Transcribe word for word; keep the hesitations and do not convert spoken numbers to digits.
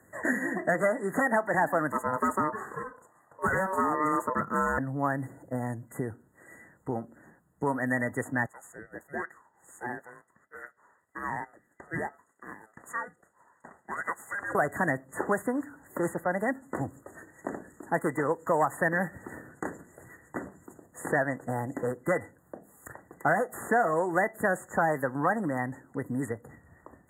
Okay, you can't help but have fun with this. And one and two, boom, boom, and then it just matches. Like kind of twisting, face to front again. Boom. I could do go off center. Seven and eight. Good. All right, so let's just try the Running Man with music.